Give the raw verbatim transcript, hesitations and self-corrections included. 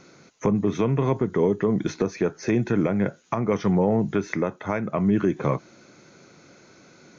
Von besonderer Bedeutung ist das jahrzehntelange Engagement des Lateinamerika.